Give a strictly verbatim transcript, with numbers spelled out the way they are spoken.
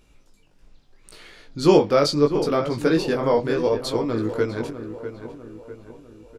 So, da ist unser Porzellanturm fertig. Hier haben wir auch mehrere Optionen. Also wir können entweder